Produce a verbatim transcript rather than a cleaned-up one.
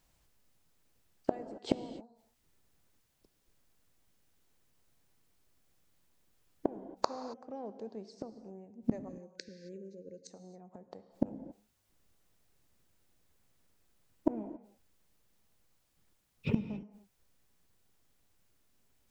사이즈 키워서. 응, 그런, 그런 옷들도 있어. 응, 내가 이렇게 입어서 그렇지, 언니랑 갈 때. 응. 응.